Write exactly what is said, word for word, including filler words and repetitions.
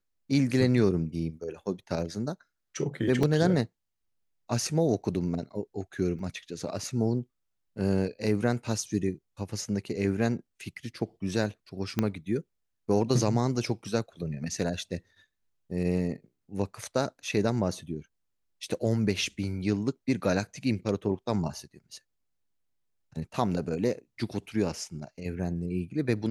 Çok ilgileniyorum diyeyim, böyle hobi tarzında. çok iyi, Ve bu çok güzel. nedenle Asimov okudum ben, o- okuyorum açıkçası. Asimov'un e, evren tasviri, kafasındaki evren fikri çok güzel, çok hoşuma gidiyor. Ve orada Hı hı. zamanı da çok güzel kullanıyor. Mesela işte e, vakıfta şeyden bahsediyor. İşte on beş bin yıllık bir galaktik imparatorluktan bahsediyor mesela. Hani tam da böyle cuk oturuyor aslında evrenle ilgili ve